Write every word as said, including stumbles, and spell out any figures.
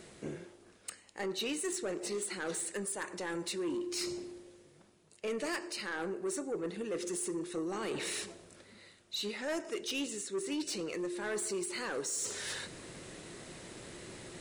And Jesus went to his house and sat down to eat. In that town was a woman who lived a sinful life. She heard that Jesus was eating in the Pharisee's house.